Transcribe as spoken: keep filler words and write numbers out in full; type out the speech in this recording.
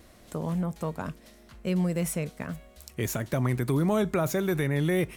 todos nos toca eh, muy de cerca. Exactamente. Tuvimos el placer de tenerle